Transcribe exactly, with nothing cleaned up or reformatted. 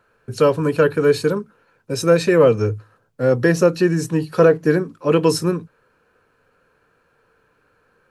etrafındaki arkadaşlarım. Mesela şey vardı. E, Behzat Ç. dizisindeki karakterin arabasının